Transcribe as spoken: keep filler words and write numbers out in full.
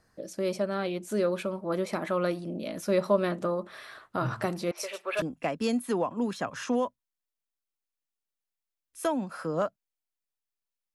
所以相当于自由生活就享受了一年，所以后面都啊、感觉其实不是改编自网络小说。综合